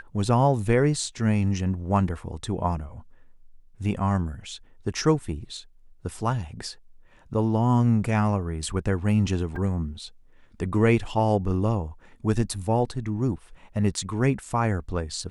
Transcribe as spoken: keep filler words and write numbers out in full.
was all very strange and wonderful to Otto. The armors, the trophies, the flags, the long galleries with their ranges of rooms, the great hall below with its vaulted roof and its great fireplace of